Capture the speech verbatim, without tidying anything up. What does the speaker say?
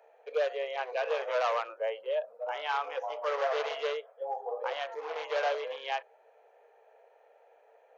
જગ્યા છે અહીંયા ચાદર ચડાવવાનું થાય છે. અહીંયા અમે પીપળ વધેરી જઈ અહીંયા ચૂંદડી ચડાવીને અહીંયા